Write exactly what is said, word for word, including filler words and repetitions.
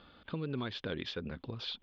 "Come into my study," said Nicholas.